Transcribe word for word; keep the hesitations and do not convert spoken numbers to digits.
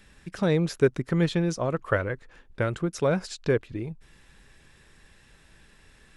He claims that the Commission is autocratic, down to its last deputy,